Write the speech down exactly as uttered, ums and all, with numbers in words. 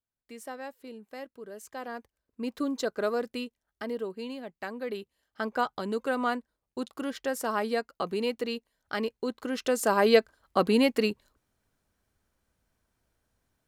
तिसाव्या Filmfare पुरस्कारांत Mithun Chakraborty आनी रोहिणी हट्टांगडी हांकां अनुक्रमान उत्कृश्ट सहाय्यक अभिनेत्री आनी उत्कृश्ट सहाय्यक अभिनेत्री